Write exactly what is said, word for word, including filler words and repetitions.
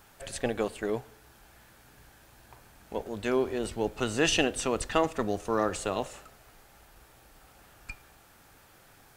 it's going to go through. What we'll do is we'll position it so it's comfortable for ourselves.